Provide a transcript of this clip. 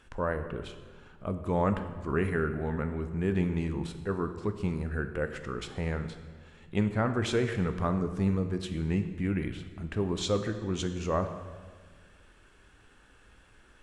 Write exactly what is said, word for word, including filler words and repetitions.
Proprietress, a gaunt, gray-haired woman with knitting needles ever clicking in her dexterous hands, in conversation upon the theme of its unique beauties until the subject was exhausted.